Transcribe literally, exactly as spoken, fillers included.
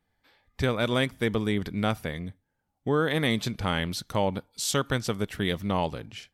till at length they believed nothing, were in ancient times called serpents of the tree of knowledge.